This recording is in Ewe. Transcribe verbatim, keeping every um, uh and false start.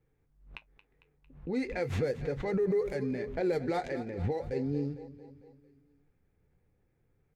wuieve teƒe ɖoɖo ene ele blaene vɔ enyi.